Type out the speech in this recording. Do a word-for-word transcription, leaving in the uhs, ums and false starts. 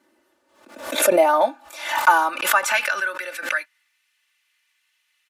for now. Um, if I take a little bit of a break